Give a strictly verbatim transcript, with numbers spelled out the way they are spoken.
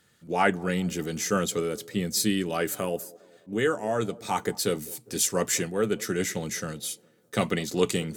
wide range of insurance, whether that's P and C, life, health. Where are the pockets of disruption? Where are the traditional insurance companies looking